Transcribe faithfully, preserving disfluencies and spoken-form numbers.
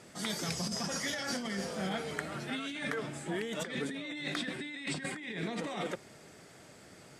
Так. И четыре, четыре, четыре. Ну что?